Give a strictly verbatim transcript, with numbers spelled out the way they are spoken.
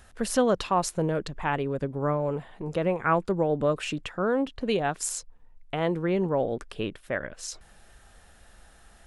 Priscilla tossed the note to Patty with a groan, and getting out the roll book, she turned to the F's and re-enrolled Kate Ferris.